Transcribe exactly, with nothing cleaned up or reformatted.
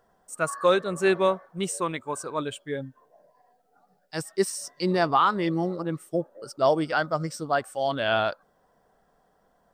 dass Gold und Silber nicht so eine große Rolle spielen? Es ist in der Wahrnehmung und im Fokus, glaube ich, einfach nicht so weit vorne.